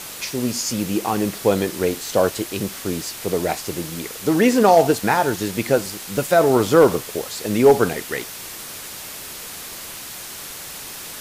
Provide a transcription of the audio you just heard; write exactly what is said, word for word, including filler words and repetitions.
actually see the unemployment rate start to increase for the rest of the year. The reason all of this matters is because the Federal Reserve, of course, and the overnight rate.